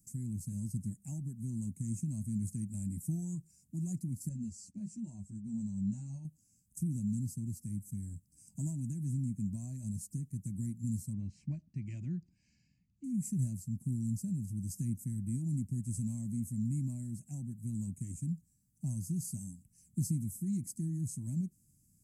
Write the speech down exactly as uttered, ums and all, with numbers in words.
Trailer Sales at their Albertville location off Interstate ninety-four would like to extend a special offer going on now through the Minnesota State Fair. Along with everything you can buy on a stick at the Great Minnesota Sweat Together, you should have some cool incentives with a State Fair deal when you purchase an R V from Niemeyer's Albertville location. How's this sound? Receive a free exterior ceramic